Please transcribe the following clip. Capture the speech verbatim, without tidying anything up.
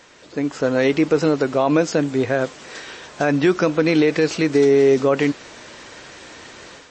I think so eighty percent of the garments, and we have, and Duke Company latestly they got in